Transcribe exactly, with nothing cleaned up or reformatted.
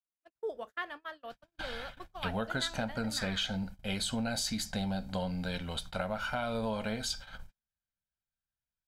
The workers' compensation es un sistema donde los trabajadores